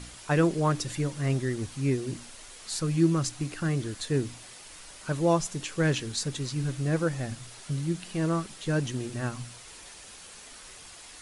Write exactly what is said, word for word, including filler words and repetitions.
I don't want to feel angry with you, so you must be kinder too. I've lost a treasure such as you have never had, and you cannot judge me now.